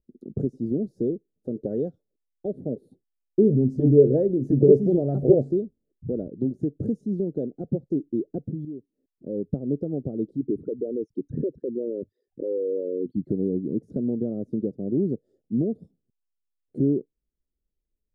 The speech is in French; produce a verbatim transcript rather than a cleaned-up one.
précision, c'est fin de carrière en France. Oui, donc c'est des règles qui correspondent à la France. Voilà, donc cette précision quand même apportée et appuyée euh, par, notamment par l'équipe et Fred Bernès qui est très très bien, euh, qui connaît extrêmement bien le Racing quatre-vingt-douze, montre que